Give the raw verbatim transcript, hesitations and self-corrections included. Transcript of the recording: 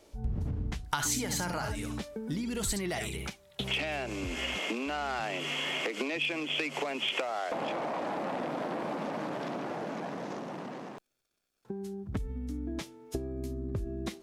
Así es a Radio. Libros en el aire. ten, nueve, ignition sequence start.